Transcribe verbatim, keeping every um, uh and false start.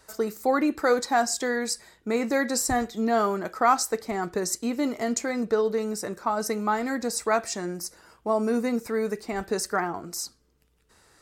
Roughly forty protesters made their dissent known across the campus, even entering buildings and causing minor disruptions while moving through the campus grounds.